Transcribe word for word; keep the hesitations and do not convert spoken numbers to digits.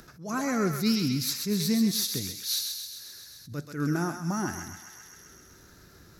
Why are these his instincts? But they're not mine.